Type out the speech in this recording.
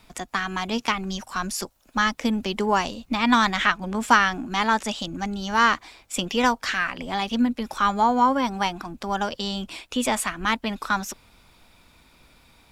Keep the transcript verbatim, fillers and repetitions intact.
จะตามมาด้วยการมีความสุขมากขึ้นไปด้วยแน่นอนนะคะคุณผู้ฟังแม้เราจะเห็นวันนี้ว่าสิ่งที่เราขาดหรืออะไรที่มันเป็นความว้าวๆแหว่งๆของตัวเราเองที่จะสามารถเป็นความสุข